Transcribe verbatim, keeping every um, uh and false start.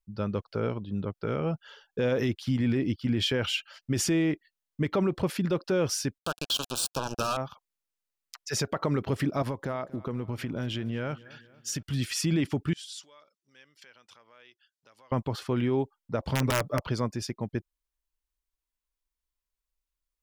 d'un docteur, d'une docteure, euh, et qui les et qui les cherche. Mais c'est mais comme le profil docteur, c'est pas quelque chose de standard. C'est, c'est pas comme le profil avocat ou comme le profil ingénieur. C'est plus difficile et il faut plus soi-même faire un travail, d'avoir un portfolio, d'apprendre à, à présenter ses compétences.